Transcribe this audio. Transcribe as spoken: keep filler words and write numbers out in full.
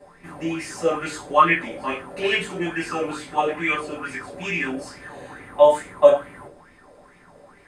the service quality, or claims to give the service quality or service experience of a